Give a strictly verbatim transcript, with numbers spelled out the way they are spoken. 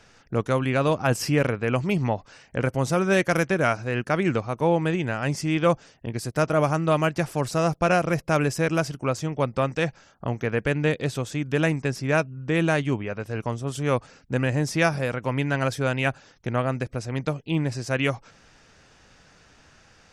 lo que ha obligado al cierre de los mismos. El responsable de carreteras del Cabildo, Jacobo Medina, ha incidido en que se está trabajando a marchas forzadas para restablecer la circulación cuanto antes, aunque depende, eso sí, de la intensidad de la lluvia. Desde el Consorcio de Emergencias eh, recomiendan a la ciudadanía que no hagan desplazamientos innecesarios